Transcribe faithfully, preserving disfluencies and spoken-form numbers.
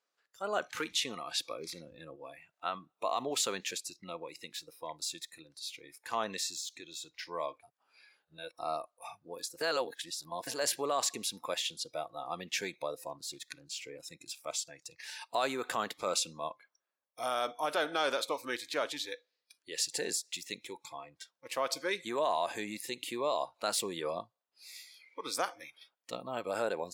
kind of like preaching on it, I suppose, in a, in a way. Um, but I'm also interested to know what he thinks of the pharmaceutical industry. If kindness is as good as a drug, uh, what is the let's we'll ask him some questions about that. I'm intrigued by the pharmaceutical industry. I think it's fascinating. Are you a kind person, Mark? Um, I don't know. That's not for me to judge, is it? Yes, it is. Do you think you're kind? I try to be. You are who you think you are. That's all you are. What does that mean? Don't know, but I heard it once.